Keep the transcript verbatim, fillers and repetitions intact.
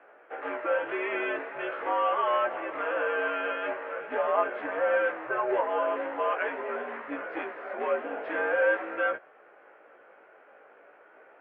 والله انت تسوى الجنة.